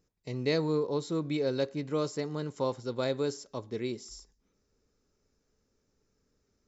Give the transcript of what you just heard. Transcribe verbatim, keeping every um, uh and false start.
And there will also be a lucky draw segment for survivors of the race.